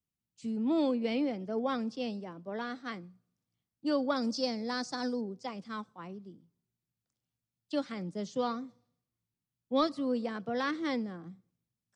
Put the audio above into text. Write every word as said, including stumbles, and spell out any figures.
举目远远地望见亚伯拉罕，又望见拉撒路在他怀里，就喊着说：我主亚伯拉罕啊，